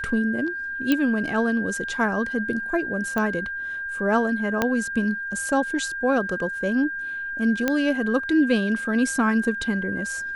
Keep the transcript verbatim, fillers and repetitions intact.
between them, even when Ellen was a child, had been quite one-sided, for Ellen had always been a selfish, spoiled little thing, and Julia had looked in vain for any signs of tenderness.